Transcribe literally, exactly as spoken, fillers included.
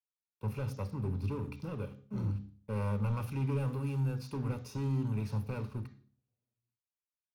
de flesta som dog drunknade. Mm. Eh, men man flyger ändå in ett stora team, liksom fältsjuk